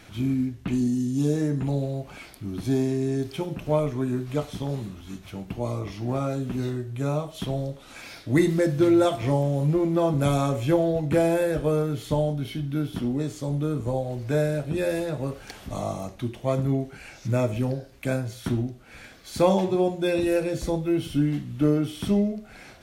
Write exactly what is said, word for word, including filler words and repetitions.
du piémont. Nous étions trois joyeux garçons, nous étions trois joyeux garçons. Oui, mais de l'argent, nous n'en avions guère, sans dessus dessous et sans devant derrière. Ah, tous trois nous n'avions qu'un sou, sans devant derrière et sans dessus dessous.